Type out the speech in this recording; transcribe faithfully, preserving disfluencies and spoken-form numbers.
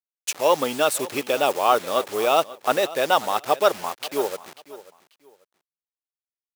છ મહિના સુધી તેના વાળ ન ધોયા અને તેના માથા પર માખીઓ હતી.